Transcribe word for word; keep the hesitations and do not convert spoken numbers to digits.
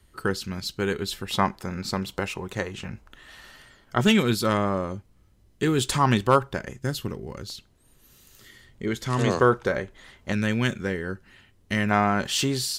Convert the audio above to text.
Christmas, but it was for something, some special occasion. I think it was, uh, it was Tommy's birthday. That's what it was. It was Tommy's huh. birthday, and they went there, and uh, she's